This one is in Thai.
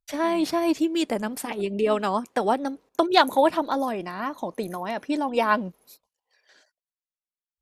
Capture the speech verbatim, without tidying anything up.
ใช่ๆที่มีแต่น้ำใสอย่างเดียวเนาะแต่ว่าน้ำต้มยำเขาก็ทำอร่อยนะของตี๋น้อยอะพี่ลองยัง